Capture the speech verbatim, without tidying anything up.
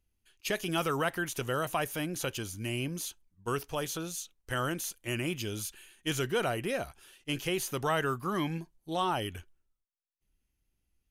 Checking other records to verify things such as names, birthplaces, parents, and ages is a good idea in case the bride or groom lied.